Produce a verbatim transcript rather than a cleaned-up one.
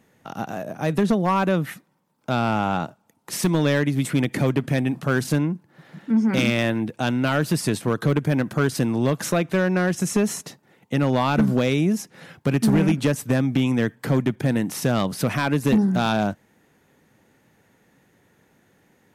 uh, I, there's a lot of uh, similarities between a codependent person mm-hmm. and a narcissist, where a codependent person looks like they're a narcissist in a lot mm-hmm. of ways, but it's mm-hmm. really just them being their codependent selves. So how does it... Mm-hmm. Uh,